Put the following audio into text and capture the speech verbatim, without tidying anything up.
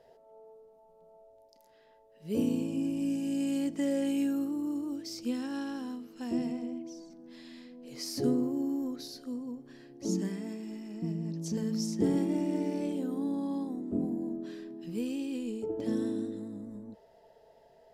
Віддаюсь я весь Ісусу, серце все Йому віддам.